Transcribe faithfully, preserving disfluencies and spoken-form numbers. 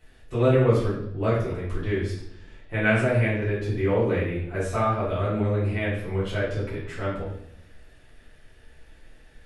The letter was reluctantly produced, and as I handed it to the old lady, I saw how the unwilling hand from which I took it trembled.